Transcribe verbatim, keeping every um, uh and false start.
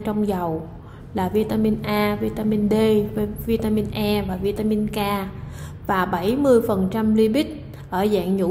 trong dầu là vitamin A, vitamin D, vitamin E và vitamin K, và bảy mươi phần trăm lipid ở dạng nhũ